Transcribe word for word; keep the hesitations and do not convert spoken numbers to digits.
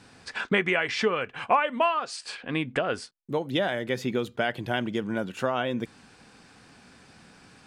Maybe I should. I must! And he does. Well, yeah, I guess he goes back in time to give it another try, and the